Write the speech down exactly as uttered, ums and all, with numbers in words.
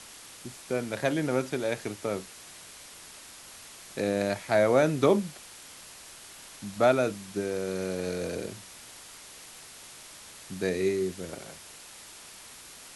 استنى، خلي النبات في الاخر طيب. آه حيوان دب. بلد آه ده ايه بقى؟